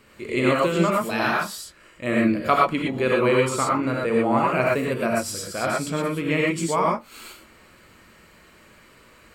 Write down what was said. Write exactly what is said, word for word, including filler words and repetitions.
You know, if there's enough laughs and a couple people get away with something that they wanted, I think that that's a success in terms of the Yankee swap.